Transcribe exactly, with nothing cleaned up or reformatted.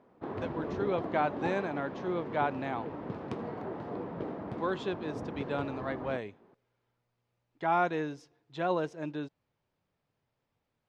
that were true of God then and are true of God now. Worship is to be done in the right way. God is jealous and does